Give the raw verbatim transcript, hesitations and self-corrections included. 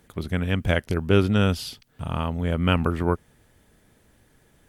was going to impact their business. Um, we have members work